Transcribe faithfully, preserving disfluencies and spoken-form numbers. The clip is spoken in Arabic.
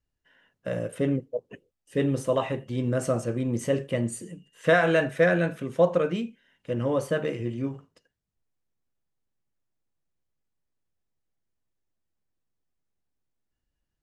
آه، فيلم فيلم صلاح الدين مثلا على سبيل المثال كان س- فعلا فعلا في الفترة دي كان هو سابق هوليود.